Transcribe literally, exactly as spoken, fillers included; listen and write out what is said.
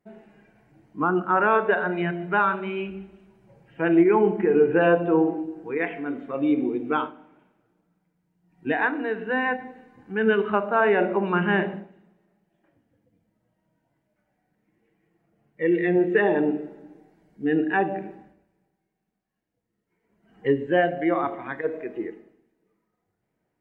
من أراد أن يتبعني فلينكر ذاته ويحمل صليبه ويتبعني، لأن الذات من الخطايا الأمهات. الإنسان من أجل الذات بيقع في حاجات كتير.